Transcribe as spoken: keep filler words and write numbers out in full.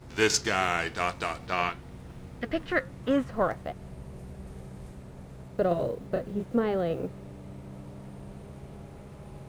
this guy, dot, dot, dot. The picture is horrific. But all, but he's smiling.